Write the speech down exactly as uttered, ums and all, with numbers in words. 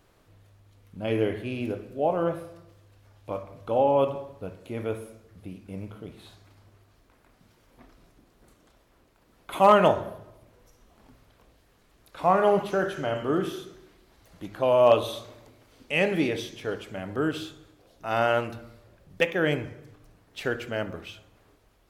Neither he that watereth, but God that giveth the increase. Carnal. Carnal church members, because envious church members and bickering church members.